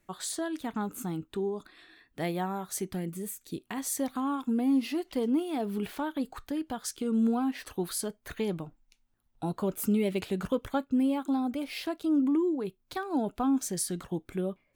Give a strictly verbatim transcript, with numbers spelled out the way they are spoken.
seuls quarante-cinq tours. D'ailleurs, c'est un disque qui est assez rare, mais je tenais à vous le faire écouter parce que moi, je trouve ça très bon. On continue avec le groupe rock néerlandais Shocking Blue, et quand on pense à ce groupe-là,